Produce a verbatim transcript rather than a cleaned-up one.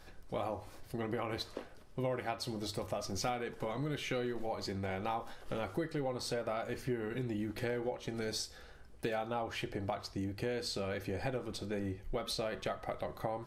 Well, if I'm going to be honest, I've already had some of the stuff that's inside it, but I'm going to show you what is in there now. And I quickly want to say that if you're in the U K watching this, they are now shipping back to the U K, so if you head over to the website jackpack dot com